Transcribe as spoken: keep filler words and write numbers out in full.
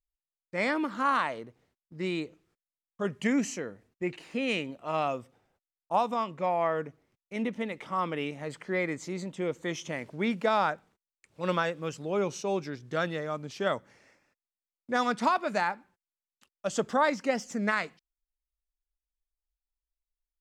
Sam Hyde, the producer, the king of avant-garde independent comedy, has created season two of Fish Tank. We got one of my most loyal soldiers, Dunye, on the show. Now, on top of that, a surprise guest tonight.